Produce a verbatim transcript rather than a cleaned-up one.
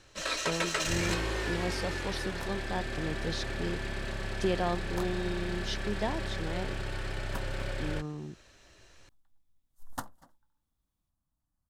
Quando não é só força de vontade, também tens que ter alguns cuidados, não é? Não...